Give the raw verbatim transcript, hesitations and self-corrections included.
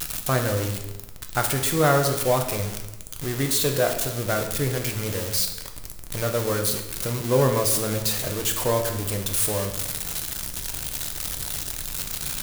Finally, after two hours of walking, we reached a depth of about three hundred meters. In other words, the lowermost limit at which coral can begin to form.